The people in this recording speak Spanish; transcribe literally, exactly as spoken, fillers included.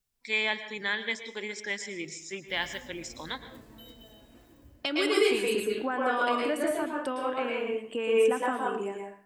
que al final es tú que tienes que decidir si te hace feliz o no. Es muy difícil cuando entra ese factor eh, que es la familia.